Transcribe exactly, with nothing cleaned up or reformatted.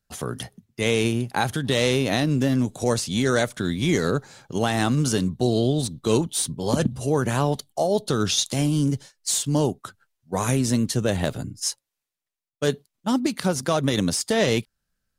offered day after day, and then, of course, year after year, lambs and bulls, goats, blood poured out, altar-stained, smoke rising to the heavens. But not because God made a mistake,